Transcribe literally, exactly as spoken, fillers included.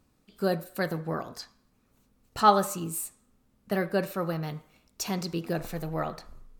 good for the world. Policies that are good for women tend to be good for the world.